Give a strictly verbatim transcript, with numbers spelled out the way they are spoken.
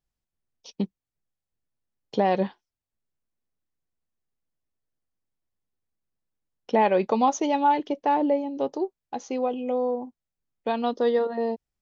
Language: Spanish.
Claro, claro. ¿Y cómo se llamaba el que estabas leyendo tú? Así igual lo, lo anoto yo de...